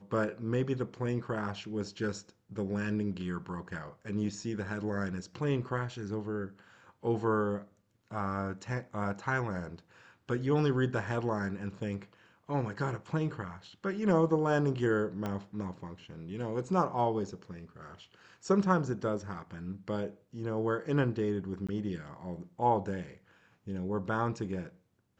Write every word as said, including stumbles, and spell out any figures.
but maybe the plane crash was just the landing gear broke out, and you see the headline as plane crashes over over uh, uh, Thailand, but you only read the headline and think, oh my god, a plane crash. But you know, the landing gear mal malfunctioned. You know, it's not always a plane crash. Sometimes it does happen, but you know, we're inundated with media all all day. You know, we're bound to get